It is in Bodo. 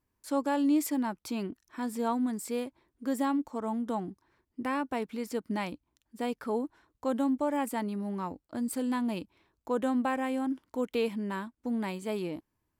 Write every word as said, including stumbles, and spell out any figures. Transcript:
सगालनि सोनाबथिं हाजोआव मोनसे गोजाम खरं दं, दा बायफ्लेजोबनाय, जायखौ कदम्ब राजानि मुङाव ओनसोलनाङै कदम्बारायण कोटे होनना बुंनाय जायो।